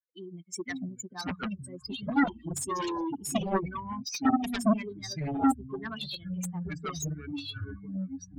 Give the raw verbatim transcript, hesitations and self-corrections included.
y necesitas mucho trabajo en esta disciplina, y si, si no estás muy alineado con la disciplina vas a tener que estar más